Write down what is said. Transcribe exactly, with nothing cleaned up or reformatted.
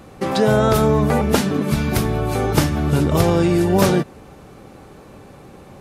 down, and all you wanna